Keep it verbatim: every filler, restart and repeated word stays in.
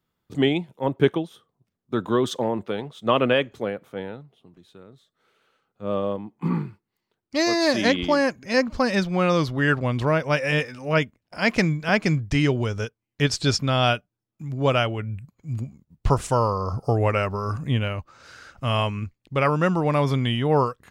with me on pickles. They're gross on things. Not an eggplant fan, somebody says. Um, yeah, eggplant. Eggplant is one of those weird ones, right? Like, like I can, I can deal with it. It's just not what I would prefer or whatever, you know. Um, but I remember when I was in New York,